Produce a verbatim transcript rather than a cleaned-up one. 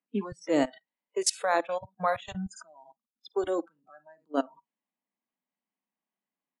He was dead, his fragile Martian skull split open by my blow.